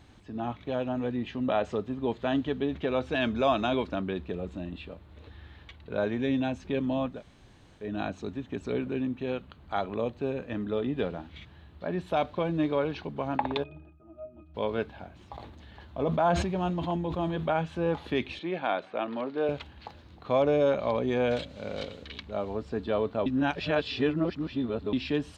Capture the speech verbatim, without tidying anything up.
نقد کردن، ولی ایشون به اساتید گفتن که برید کلاس املا، نگفتن برید کلاس انشا. دلیل این است که ما بین اساتید کسایی داریم که اغلاط املایی دارن، ولی سبکای نگارش خب با هم دیگه متفاوت هست. حالا بحثی که من میخوام بکنم یه بحث فکری هست در مورد کار آقای در واقع سجاد طباطبایی. نشه شعر نوشی و پیش